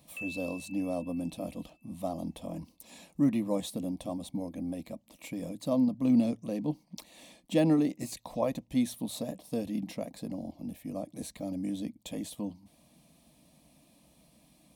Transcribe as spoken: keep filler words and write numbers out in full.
Frizzell's new album entitled Valentine. Rudy Royston and Thomas Morgan make up the trio. It's on the Blue Note label. Generally, it's quite a peaceful set, thirteen tracks in all, and if you like this kind of music, tasteful,